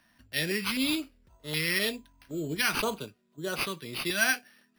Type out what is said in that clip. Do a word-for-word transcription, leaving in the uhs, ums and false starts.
energy, and ooh, we got something. We got something. You see that?